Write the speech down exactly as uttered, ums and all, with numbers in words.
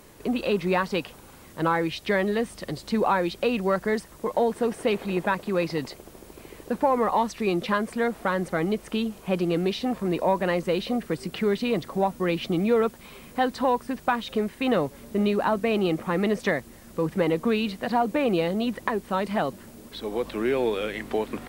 In the Adriatic, an Irish journalist and two Irish aid workers were also safely evacuated. The former Austrian Chancellor Franz Warnicki, heading a mission from the Organisation for Security and Cooperation in Europe, held talks with Bashkim Fino, the new Albanian Prime Minister. Both men agreed that Albania needs outside help. So what the real uh, important